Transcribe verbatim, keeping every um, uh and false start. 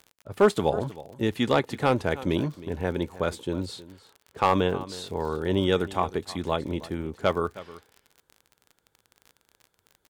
Uh, first of all, if you'd like to contact me and have any questions, comments, or any other topics you'd like me to cover,